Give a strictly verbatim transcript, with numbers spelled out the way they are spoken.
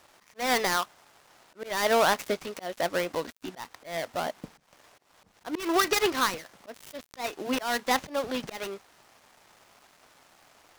there now. I mean, I don't actually think I was ever able to see back there, but... I mean, we're getting higher. Let's just say we are definitely getting